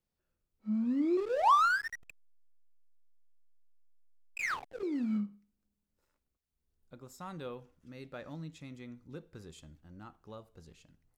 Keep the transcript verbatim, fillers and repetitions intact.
A glissando made by only changing lip position and not glove position.